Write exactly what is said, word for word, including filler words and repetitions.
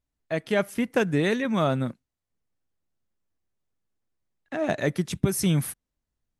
É que a fita dele, mano, é, é que tipo assim.